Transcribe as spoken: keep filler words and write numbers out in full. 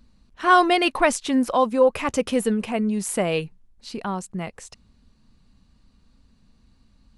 How many questions of your catechism can you say? She asked next.